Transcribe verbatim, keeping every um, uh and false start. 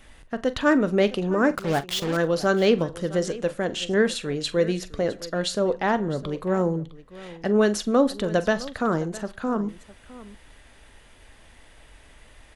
At the time of making my collection, I was unable to visit the French nurseries where these plants are so admirably grown, and whence most of the best kinds have come.